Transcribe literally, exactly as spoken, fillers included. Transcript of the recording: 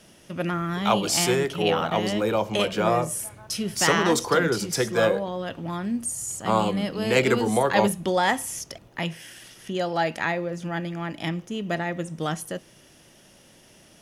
benign I was sick or I was laid off from my job. Too fast. Some of those creditors would take that all at once. I um, mean, it was negative it was, remark. I was blessed. I feel like I was running on empty, but I was blessed at